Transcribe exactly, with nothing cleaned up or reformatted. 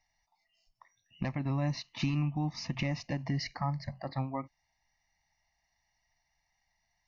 Nevertheless, Gene Wolfe suggests that this concept doesn't work.